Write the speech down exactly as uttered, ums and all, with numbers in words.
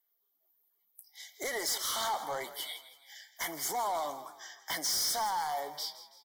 It is heartbreaking and wrong and sad